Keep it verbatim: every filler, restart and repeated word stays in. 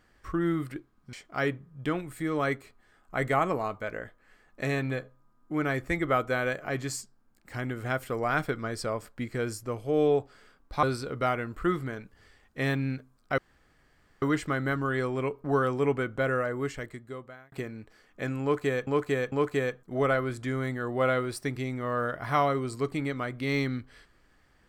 proved I don't feel like I got a lot better. And when I think about that, I just kind of have to laugh at myself, because the whole was about improvement. And I, I wish my memory a little were a little bit better. I wish I could go back and, and look at look at look at what I was doing, or what I was thinking, or how I was looking at my game,